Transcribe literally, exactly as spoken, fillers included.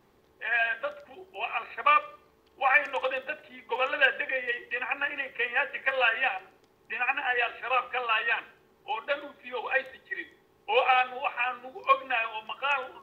dadku waa al-shabaab waxay noqdeen dadkii gobolada degayay dhinacna inay kenyaati ka laayaan dhinacna ay al-shabaab ka laayaan oo dhan u fiyo ay jirin oo aan waxaan ugu ognahay oo maqaal